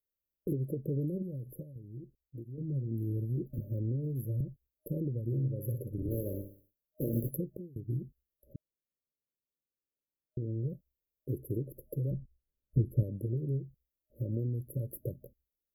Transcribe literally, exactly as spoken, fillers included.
ubu tubona byacyayi bimwe mu binyeri ahaneza kandi barimo baza kubinera ndetse turi ubu ikiri kutukura icyabururu hamwe n'icyatsi